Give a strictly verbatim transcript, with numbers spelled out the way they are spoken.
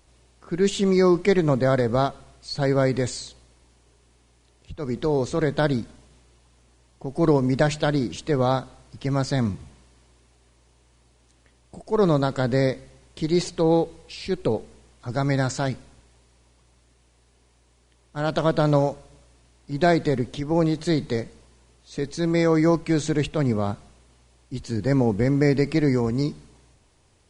苦しみを受けるのであれば幸いです。人々を恐れたり、心を乱したりしてはいけません。心の中でキリストを主と崇めなさい。あなた方の抱いている希望について説明を要求する人にはいつでも弁明できるように